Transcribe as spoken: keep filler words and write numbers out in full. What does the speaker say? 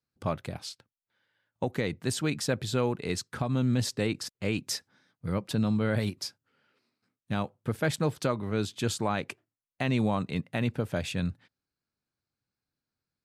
podcast. Okay, this week's episode is Common Mistakes eight. We're up to number eight. Now, professional photographers, just like anyone in any profession,